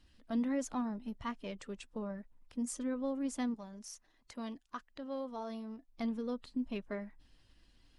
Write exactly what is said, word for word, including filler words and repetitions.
under his arm a package which bore considerable resemblance to an octavo volume enveloped in paper.